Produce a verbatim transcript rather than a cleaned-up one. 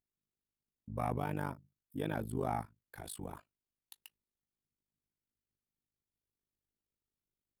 Babana yana zuwa kasuwa.